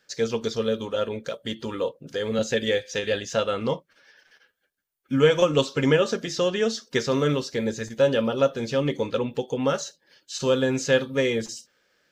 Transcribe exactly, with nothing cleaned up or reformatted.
que es lo que suele durar un capítulo de una serie serializada, ¿no? Luego, los primeros episodios, que son en los que necesitan llamar la atención y contar un poco más, suelen ser de